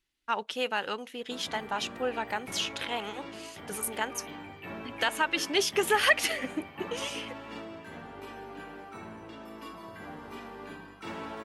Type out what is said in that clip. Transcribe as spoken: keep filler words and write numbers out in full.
Ah, okay, weil irgendwie riecht dein Waschpulver ganz streng. Das ist ein ganz... Das habe ich nicht gesagt.